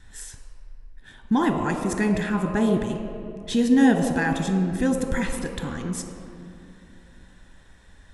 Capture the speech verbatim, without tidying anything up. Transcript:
My wife is going to have a baby. She is nervous about it and feels depressed at times.